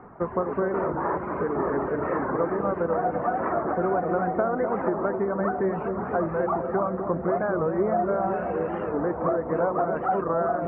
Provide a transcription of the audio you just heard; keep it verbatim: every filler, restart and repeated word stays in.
¿Cuál fue el, el, el, el problema? Pero, pero bueno, lamentable porque prácticamente hay una destrucción completa de la vivienda, el hecho de que el agua escurra